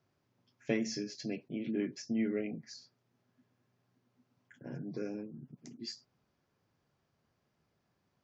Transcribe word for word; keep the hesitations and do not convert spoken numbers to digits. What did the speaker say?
faces to make new loops, new rings, and um, just